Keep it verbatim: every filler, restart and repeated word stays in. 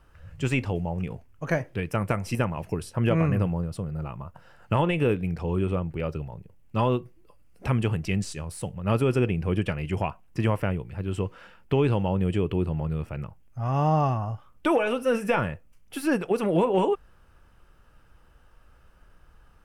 就是一头牦牛。OK， 对，藏藏西藏嘛 ，of course， 他们就要把那头牦牛送给那喇嘛、嗯。然后那个领头就说他们不要这个牦牛，然后他们就很坚持要送嘛。然后最后这个领头就讲了一句话，这句话非常有名，他就说多一头牦牛就有多一头牦牛的烦恼啊。对我来说真的是这样哎、欸，就是我怎么我我。